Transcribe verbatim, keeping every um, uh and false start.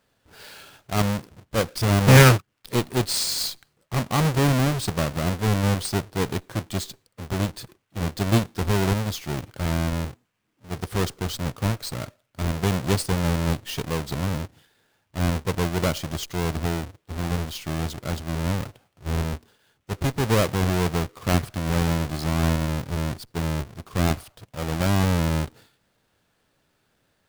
Um, but um, yeah. it, it's I'm, I'm very nervous about that. I'm very nervous that, that it could just delete, you know, delete the whole industry um, with the first person that cracks that. Um, they, yes, they may make shitloads of money, um, but they would actually destroy the whole the whole industry as as we know it. Um, the people out there who are the crafting way design, and it's been the craft all along. And